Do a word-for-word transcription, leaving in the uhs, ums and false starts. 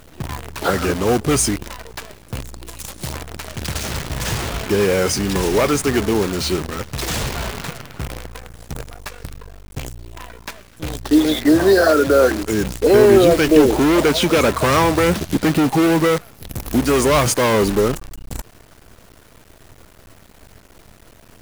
I get no pussy. Gay ass, you know. Why this nigga doing this shit, bro? Get me out of there. Hey, hey, did you think you cool that you got a crown, bro? You think you cool, bro? We just lost ours, bro.